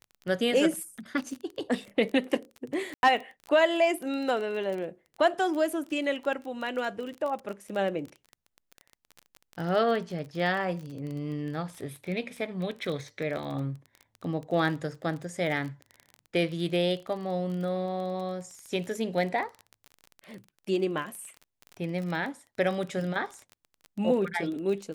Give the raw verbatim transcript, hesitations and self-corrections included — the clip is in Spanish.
No tienes... Es... A ver, ¿cuál es...? No, no, no, no. ¿Cuántos huesos tiene el cuerpo humano adulto aproximadamente? Oh, ya, ya. No sé, tiene que ser muchos, pero ¿como cuántos? ¿Cuántos serán? Te diré como unos ciento cincuenta. ¿Tiene más? ¿Tiene más? ¿Pero muchos más? ¿O por Muchos, ahí? muchos.